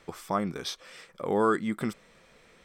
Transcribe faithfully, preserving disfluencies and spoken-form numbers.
find this, or you can